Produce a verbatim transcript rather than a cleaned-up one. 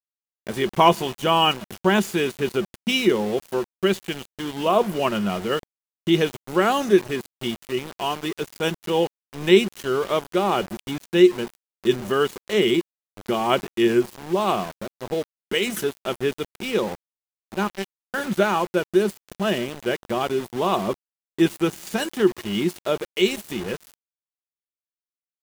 As the Apostle John presses his appeal for Christians to love one another, he has grounded his teaching on the essential nature of God. The key statement in verse eight, God is love. That's the whole basis of his appeal. Now, it turns out that this claim that God is love is the centerpiece of atheists'